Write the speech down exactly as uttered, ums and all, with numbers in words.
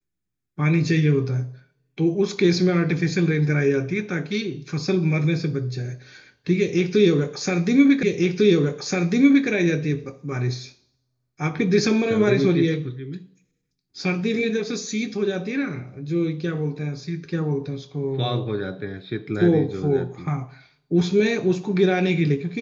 पानी चाहिए होता है। तो उस केस में आर्टिफिशियल रेन कराई जाती है ताकि फसल मरने से बच जाए। ठीक है, एक तो ये होगा। सर्दी में भी एक तो ये होगा सर्दी में भी कराई जाती है ब- बारिश। आपकी दिसंबर में सर्दी बारिश में हो रही किस है। खुशी में? सर्दी में जब से शीत हो जाती है ना, जो क्या बोलते हैं, शीत क्या बोलते हैं उसको, फॉग हो जाते हैं, शीतलहरी फोग जो हो फोग, जाती है। हाँ। उसमें उसको गिराने के लिए, क्योंकि